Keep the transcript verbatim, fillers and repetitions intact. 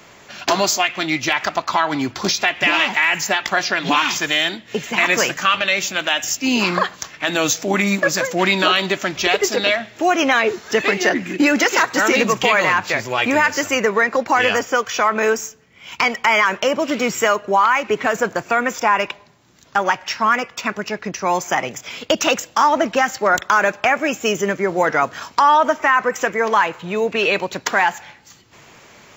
Almost like when you jack up a car, when you push that down, yes. it adds that pressure and yes. locks it in. Exactly. And it's the combination of that steam and those forty, was it forty-nine different jets in there? forty-nine different jets. You just have to Darlene's see the before and after. You have to see the wrinkle part yeah. of the silk charmeuse. And, and I'm able to do silk. Why? Because of the thermostatic electronic temperature control settings. It takes all the guesswork out of every season of your wardrobe. All the fabrics of your life, you will be able to press